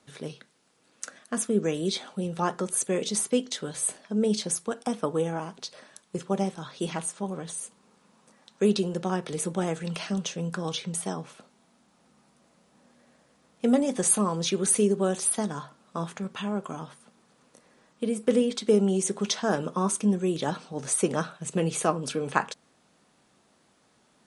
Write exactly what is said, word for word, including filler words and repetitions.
As we read, we invite God's Spirit to speak to us and meet us wherever we are at, with whatever he has for us. Reading the Bible is a way of encountering God himself. In many of the Psalms you will see the word Selah after a paragraph. It is believed to be a musical term asking the reader, or the singer, as many psalms are in fact,